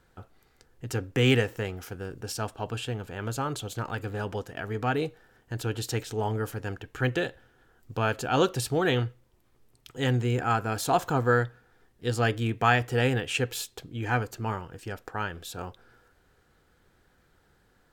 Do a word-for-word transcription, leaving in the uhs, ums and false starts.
It's a beta thing for the, the self-publishing of Amazon, so it's not like available to everybody. And so it just takes longer for them to print it. But I looked this morning, and the uh, the softcover is like you buy it today and it ships, t- you have it tomorrow if you have Prime. So